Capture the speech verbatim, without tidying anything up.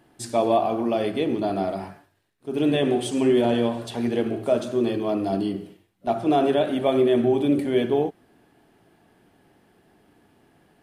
리스가와 아굴라에게 문안하라. 그들은 내 목숨을 위하여 자기들의 목까지도 내놓았나니 나뿐 아니라 이방인의 모든 교회도